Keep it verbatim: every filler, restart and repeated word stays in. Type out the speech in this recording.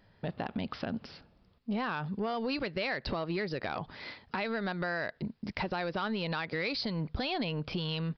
if that makes sense. Yeah. Well, we were there twelve years ago. I remember because I was on the inauguration planning team